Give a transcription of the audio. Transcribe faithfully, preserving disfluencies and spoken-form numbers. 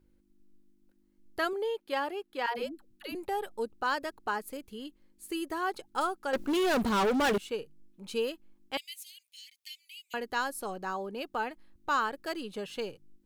તમને ક્યારેક ક્યારેક પ્રિન્ટર ઉત્પાદક પાસેથી સીધા જ અકલ્પનીય ભાવ મળશે, જે એમેઝોન પર તમને મળતા સોદાઓને પણ પાર કરી જશે.